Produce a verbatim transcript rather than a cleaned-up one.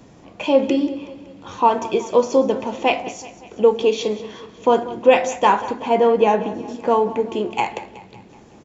Cabby Haunt is also the perfect location for Grab staff to peddle their vehicle booking app